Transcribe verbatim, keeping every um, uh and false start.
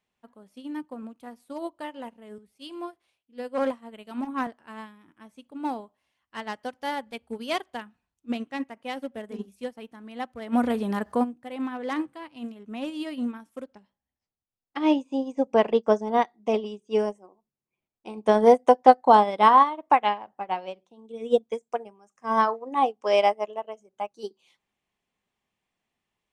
la cocina con mucha azúcar, las reducimos y luego las agregamos a, a, así como a la torta de cubierta. Me encanta, queda súper deliciosa y también la podemos rellenar con crema blanca en el medio y más fruta. Ay, sí, súper rico, suena delicioso. Entonces toca cuadrar para, para ver qué ingredientes ponemos cada una y poder hacer la receta aquí.